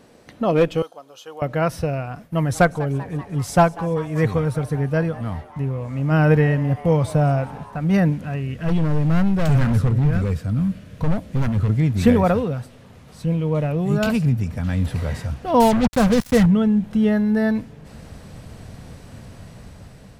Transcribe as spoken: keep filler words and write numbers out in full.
No, de hecho, cuando llego a casa no me saco el, el, el saco y dejo de ser secretario. No. Digo, mi madre, mi esposa, también hay, hay una demanda. Es la mejor crítica esa, ¿no? ¿Cómo? Es la mejor crítica. Sin lugar a dudas. Sin lugar a dudas. ¿Y qué le critican ahí en su casa? No, muchas veces no entienden